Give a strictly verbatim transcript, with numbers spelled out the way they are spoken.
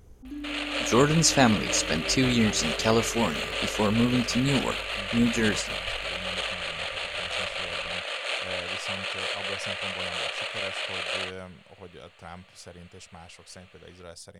Jordan's family spent two years in California before moving to Newark, New Jersey. Viszont abból a szempontból nem volt sikeres, hogy, hogy a Trump szerint és mások szerint, például Izrael szerint